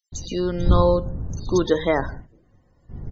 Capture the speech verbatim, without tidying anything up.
You know good hair.